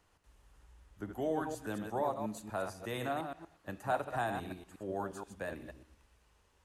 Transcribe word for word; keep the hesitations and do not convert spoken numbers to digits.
The gorge then broadens past Dana and Tatopani towards Beni.